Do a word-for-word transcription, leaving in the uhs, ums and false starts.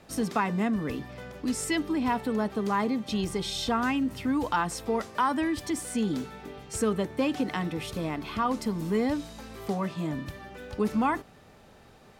is by memory. We simply have to let the light of Jesus shine through us for others to see, so that they can understand how to live for Him. With Mark